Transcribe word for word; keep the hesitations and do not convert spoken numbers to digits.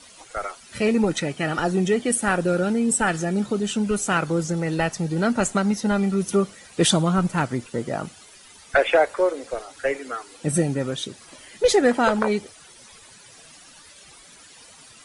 خیلی متشکرم. از اونجایی که سرداران این سرزمین خودشون رو سرباز ملت میدونن، پس من میتونم این روز رو به شما هم تبریک بگم. تشکر میکنم، خیلی ممنون. زنده باشید. میشه بفرمایید